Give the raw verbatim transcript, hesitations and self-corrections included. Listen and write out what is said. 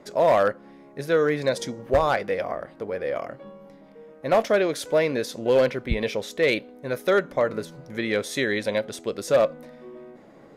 are, is there a reason as to why they are the way they are? And I'll try to explain this low entropy initial state in the third part of this video series. I'm going to have to split this up.